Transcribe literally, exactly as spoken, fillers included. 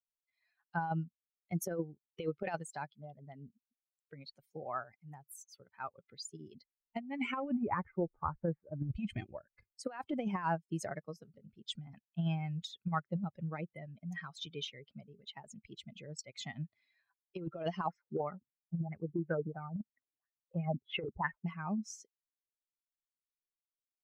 Um, and so they would put out this document and then bring it to the floor, and that's sort of how it would proceed. And then how would the actual process of impeachment work? So after they have these articles of impeachment and mark them up and write them in the House Judiciary Committee, which has impeachment jurisdiction, it would go to the House floor, and then it would be voted on, and should it pass the House,